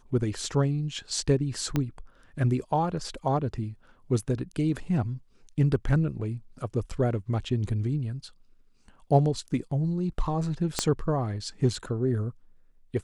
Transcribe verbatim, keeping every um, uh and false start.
with a strange, steady sweep, and the oddest oddity was that it gave him, independently of the threat of much inconvenience, almost the only positive surprise his career, if